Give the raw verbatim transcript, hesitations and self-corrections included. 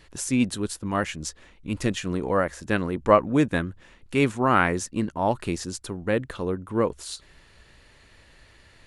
The seeds which the Martians, intentionally or accidentally, brought with them gave rise, in all cases, to red-colored growths.